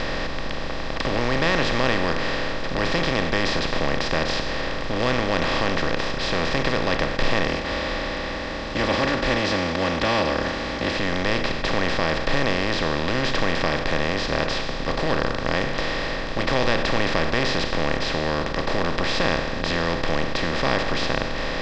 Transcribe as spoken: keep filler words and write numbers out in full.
But when we manage money, we're, we're thinking in basis points. That's one one hundredth. So think of it like a penny. You have one hundred pennies in one dollar. If you make twenty-five pennies or lose twenty-five pennies, that's a quarter, right? We call that twenty-five basis points, or a quarter percent, zero point two five percent.